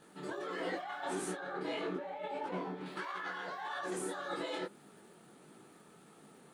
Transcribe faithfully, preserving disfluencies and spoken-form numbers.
something, baby. I love you something.